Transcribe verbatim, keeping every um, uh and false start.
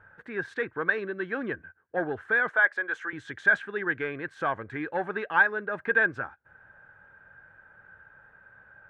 the estate remain in the Union, or will Fairfax Industries successfully regain its sovereignty over the island of Cadenza?